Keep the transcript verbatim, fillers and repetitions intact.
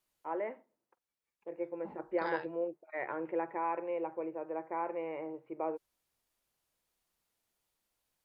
Ale? Perché come sappiamo Ok. comunque anche la carne, la qualità della carne eh, si basa